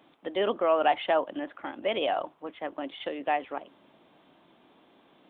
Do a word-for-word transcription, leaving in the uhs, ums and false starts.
the doodle girl that I show in this current video, which I'm going to show you guys right